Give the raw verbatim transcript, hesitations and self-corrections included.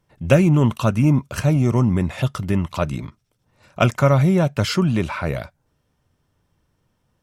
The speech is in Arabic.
دين قديم خير من حقد قديم. الكراهية تشل الحياة.